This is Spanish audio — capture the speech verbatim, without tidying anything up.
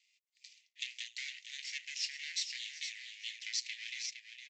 En total, once personas fallecieron mientras que varias